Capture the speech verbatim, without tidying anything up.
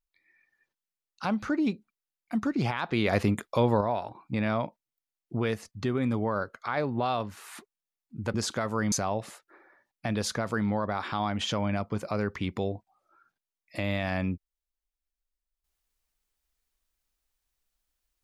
I'm pretty, I'm pretty happy, I think, overall, you know, with doing the work. I love the discovering myself and discovering more about how I'm showing up with other people. And